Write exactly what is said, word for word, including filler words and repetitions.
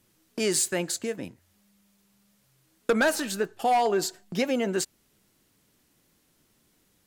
is thanksgiving. The message that Paul is giving in this